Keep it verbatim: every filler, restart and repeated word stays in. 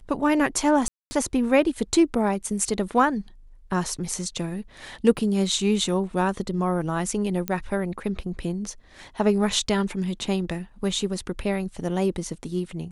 But why not tell us? Let us be ready for two brides instead of one," asked Missus Joe, looking as usual rather demoralizing in a wrapper and crimping pins, having rushed down from her chamber, where she was preparing for the labours of the evening.